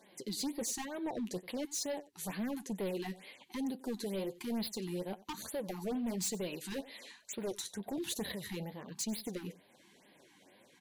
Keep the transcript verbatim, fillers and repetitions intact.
zitten samen om te kletsen, verhalen te delen en de culturele kennis te leren achter waarom mensen weven, zodat toekomstige generaties te weten